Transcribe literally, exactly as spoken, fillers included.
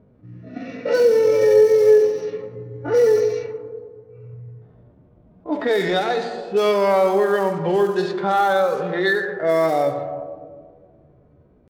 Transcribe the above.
Okay guys, so uh, we're on board this kayak here. Uh,